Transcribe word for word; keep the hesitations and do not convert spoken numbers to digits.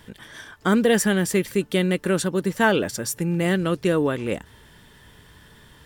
Άντρας ανασύρθηκε νεκρός από τη θάλασσα στη Νέα Νότια Ουαλία.